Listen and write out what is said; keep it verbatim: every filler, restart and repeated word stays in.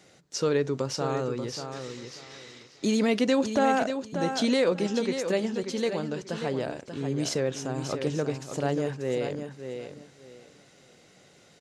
sobre tu pasado, sobre tu y, pasado eso. y eso. Y dime, ¿qué te gusta, qué te gusta de Chile o qué es lo que extrañas de Chile cuando estás allá? Y viceversa, o qué es lo que extrañas de...